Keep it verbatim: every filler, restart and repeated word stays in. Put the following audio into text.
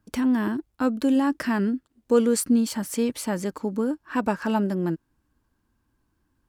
बिथाङा अब्दुल्ला खान बलुचनि सासे फिसाजोखौबो हाबा खालामदोंमोन।